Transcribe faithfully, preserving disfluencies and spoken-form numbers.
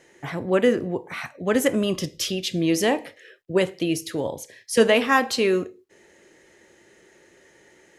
What is, what does it mean to teach music with these tools? So they had to